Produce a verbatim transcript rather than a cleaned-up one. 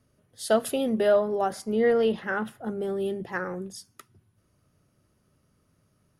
Sophie and Bill lost nearly half a million pounds.